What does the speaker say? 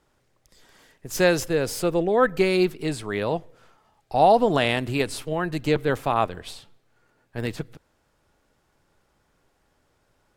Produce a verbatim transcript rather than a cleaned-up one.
It says this, "So the Lord gave Israel all the land he had sworn to give their fathers, and they took